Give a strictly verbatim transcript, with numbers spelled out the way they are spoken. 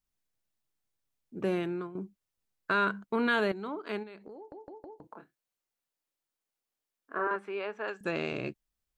De nu. Ah, una de nu, N U. ¿O cuál? Ah, sí, esa es de